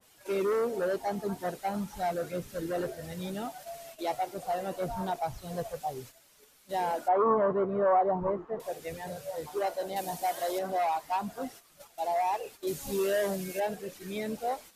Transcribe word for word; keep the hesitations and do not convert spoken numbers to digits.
Perú le dé tanta importancia a lo que es el vóley femenino y aparte sabemos que es una pasión de este país. Ya, al país he venido varias veces porque me han, el Club Atenea me está trayendo a campus para dar y sí veo un gran crecimiento